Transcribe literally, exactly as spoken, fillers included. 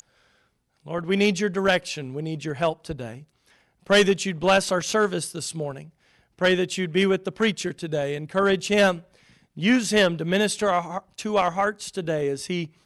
Lord, we need your direction. We need your help today. Pray that you'd bless our service this morning. Pray that you'd be with the preacher today. Encourage him. Use him to minister our, to our hearts today as he